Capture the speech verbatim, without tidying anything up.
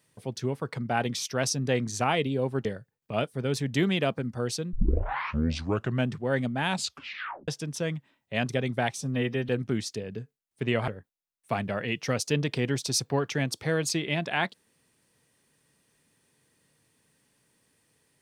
powerful tool for combating stress and anxiety over there. But for those who do meet up in person, rules recommend wearing a mask, distancing, and getting vaccinated and boosted. For the Ohio, find our eight trust indicators to support transparency and accuracy.